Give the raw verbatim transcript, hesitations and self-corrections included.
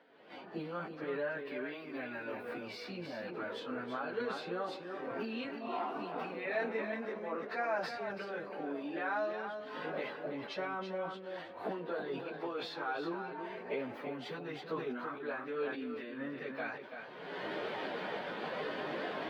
y no esperar que vengan a la oficina de personas mayores, sino ir itinerantemente por cada centro de jubilados, escuchamos junto al equipo de salud en función de esto que nos ha planteado el intendente acá.